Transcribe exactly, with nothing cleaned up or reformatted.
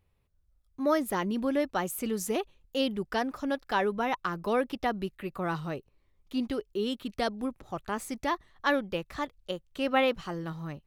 মই জানিবলৈ পাইছিলোঁ যে এই দোকানখনত কাৰোবাৰ আগৰ কিতাপ বিক্ৰী কৰা হয় কিন্তু এই কিতাপবোৰ ফটা চিটা আৰু দেখাত একেবাৰে ভাল নহয়।